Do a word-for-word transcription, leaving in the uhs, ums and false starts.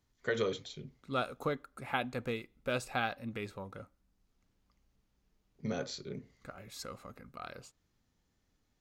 Congratulations, dude. Let, quick hat debate. Best hat in baseball, go. Mets, dude. God, you're so fucking biased.